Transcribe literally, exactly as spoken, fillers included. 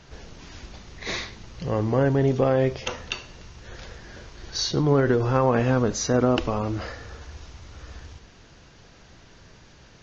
on my mini bike, similar to how I have it set up on